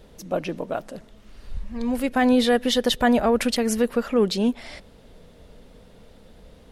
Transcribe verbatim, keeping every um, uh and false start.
jest bardziej bogate. Mówi Pani, że pisze też Pani o uczuciach zwykłych ludzi.